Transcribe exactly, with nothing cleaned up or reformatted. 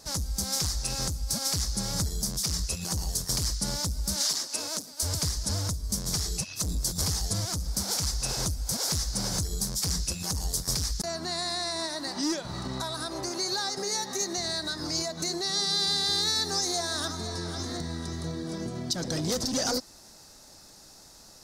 càggal yettude Allah